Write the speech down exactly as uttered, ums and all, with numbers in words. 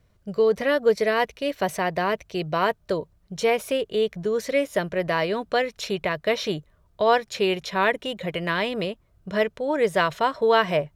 गोधरा गुजरात के फ़सादात के बाद तो, जैसे एक दूसरे संप्रदायों पर छीटाकशी, और छेड़छाड़ की घटनाएं में, भरपूर इज़ाफ़ा हुआ है